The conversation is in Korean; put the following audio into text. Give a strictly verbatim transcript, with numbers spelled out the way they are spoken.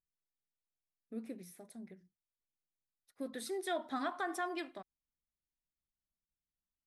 왜 이렇게 비싸, 참기름? 그것도 심지어 방앗간 참기름도